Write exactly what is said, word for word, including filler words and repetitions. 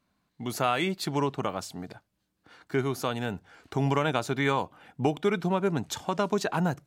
무사히 집으로 돌아갔습니다. 그 후 써니는 동물원에 가서도요, 목도리 도마뱀은 쳐다보지 않았고